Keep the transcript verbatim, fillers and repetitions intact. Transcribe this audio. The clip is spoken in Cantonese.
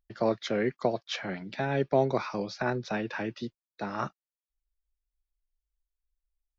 大角嘴角祥街幫個後生仔睇跌打